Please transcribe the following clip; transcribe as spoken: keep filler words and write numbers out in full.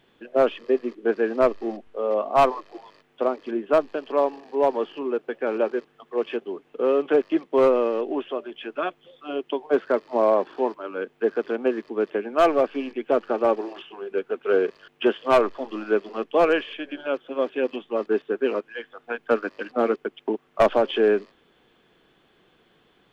veterinar și medic veterinar cu uh, armă, cu tranquilizant, pentru a lua măsurile pe care le avem în proceduri. Uh, între timp, uh, ursul a decedat, uh, tocmesc acum formele de către medicul veterinar, va fi ridicat cadavrul ursului de către gestionarul fundului de vânătoare și dimineața va fi adus la D S V, la Direcția Sanitar Veterinară, pentru a face